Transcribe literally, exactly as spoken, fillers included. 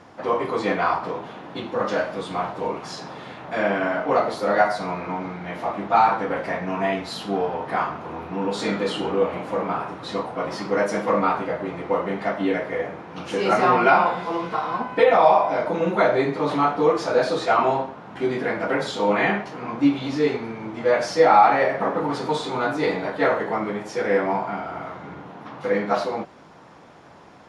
E così è nato il progetto Smart Talks. Eh, ora questo ragazzo non, non ne fa più parte perché non è il suo campo, non, non lo sente suo, lui è un informatico, si occupa di sicurezza informatica, quindi puoi ben capire che non c'entra sì, nulla. Un po' lontano. Però eh, comunque dentro Smart Talks adesso siamo più di trenta persone, divise in diverse aree, è proprio come se fossimo un'azienda. È chiaro che quando inizieremo eh, trenta sono